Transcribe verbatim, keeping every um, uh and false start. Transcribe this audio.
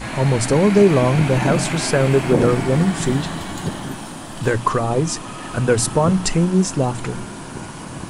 Almost all day long the house resounded with their running feet, their cries, and their spontaneous laughter.